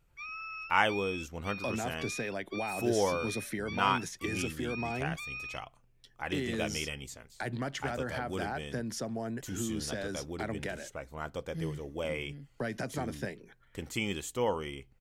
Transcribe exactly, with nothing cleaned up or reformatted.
I was one hundred percent enough to say like, wow, this was a fear of mine. This is a fear of mine. Casting T'Challa. I didn't think that made any sense. I'd much rather that have that than someone who says, I, I don't get it. And I thought that there was a way right. That's not a thing. Continue the story